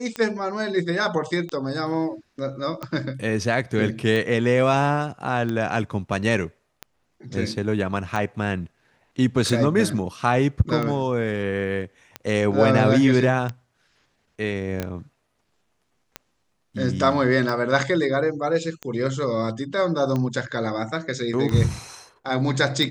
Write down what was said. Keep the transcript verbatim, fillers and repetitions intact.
dices, Manuel? Dice, ya, por cierto, me llamo... ¿No? Exacto, el Sí, que eleva al, al compañero. Ese sí. lo llaman hype man. Y pues es lo Hype man. mismo, hype La, como eh, eh, la buena verdad que sí. vibra. eh, Está muy y bien. La verdad es que ligar en bares es curioso. ¿A ti te han dado muchas calabazas? Que se dice que uff, hay muchas chicas